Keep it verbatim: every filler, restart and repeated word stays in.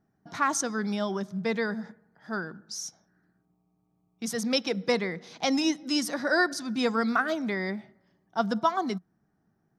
Passover meal with bitter herbs. He says, make it bitter. And these, these herbs would be a reminder of the bondage.